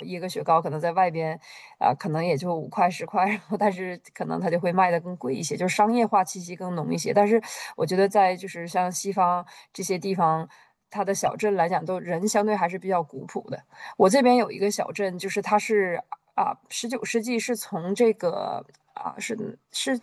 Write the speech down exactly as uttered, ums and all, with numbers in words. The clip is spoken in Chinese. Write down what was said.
一个雪糕可能在外边啊、呃，可能也就五块十块，然后但是可能它就会卖的更贵一些，就是商业化气息更浓一些。但是我觉得在就是像西方这些地方，它的小镇来讲，都人相对还是比较古朴的。我这边有一个小镇，就是它是啊，十九世纪是从这个啊是是